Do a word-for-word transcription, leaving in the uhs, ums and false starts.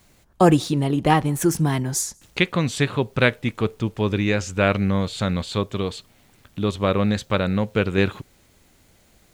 originalidad en sus manos. ¿Qué consejo práctico tú podrías darnos a nosotros, los varones, para no perder